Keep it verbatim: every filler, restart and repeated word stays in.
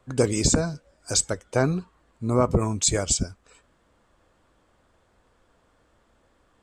El duc de Guisa, expectant, no va pronunciar-se.